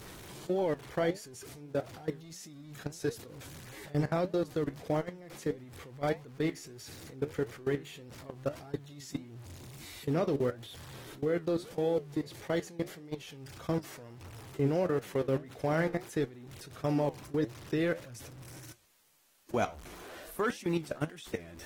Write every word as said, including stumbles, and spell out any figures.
Four prices in the I G C E consist of, and how does the requiring activity provide the basis in the preparation of the I G C E? In other words, where does all this pricing information come from in order for the requiring activity to come up with their estimate? Well, first you need to understand